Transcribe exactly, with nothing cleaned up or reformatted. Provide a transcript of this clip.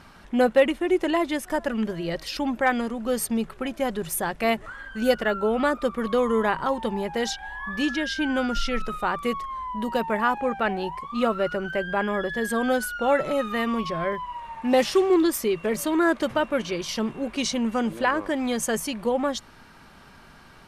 Në periferi të lagjes katërmbëdhjetë, shumë pranë rrugës Mikpritja Dyrsake, dhjetra goma të përdorura automjetesh digjeshin në mëshirë të fatit, duke përhapur panik, jo vetëm tek banorët e zonës, por edhe më gjerë. Me shumë mundësi, persona të papërgjegjshëm u kishin vënë flakën një sasi gomash